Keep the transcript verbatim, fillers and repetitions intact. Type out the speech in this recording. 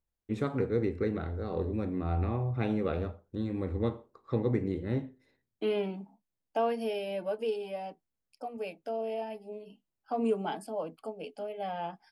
kiểm soát được cái việc lên mạng xã hội của mình mà nó hay như vậy không, nhưng mình không có không có bị nghiện ấy. Ừ. Tôi thì bởi vì à, công việc tôi à, không dùng mạng xã hội, công việc tôi là